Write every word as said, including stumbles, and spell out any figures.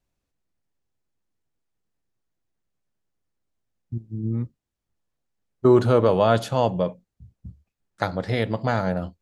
อืมดูเธอแบบว่าชอบแบบต่างประเทศมากๆเลยเนาะ